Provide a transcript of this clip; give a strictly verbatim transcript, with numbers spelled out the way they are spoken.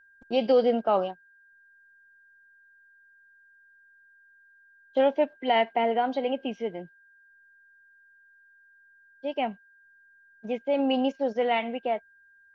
ये दो दिन का हो गया। चलो फिर प्ला- पहलगाम चलेंगे तीसरे दिन। ठीक है। जिसे मिनी स्विट्जरलैंड भी कहते